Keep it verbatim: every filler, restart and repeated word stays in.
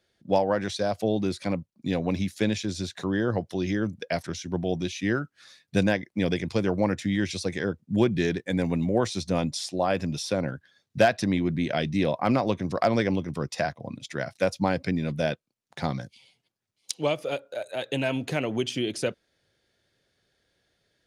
while Roger Saffold is kind of, you know, when he finishes his career, hopefully here after Super Bowl this year, then that, you know, they can play there one or two years, just like Eric Wood did. And then when Morris is done, slide him to center. That to me would be ideal. I'm not looking for, I don't think I'm looking for a tackle in this draft. That's my opinion of that comment. Well, I, I, and I'm kind of with you, except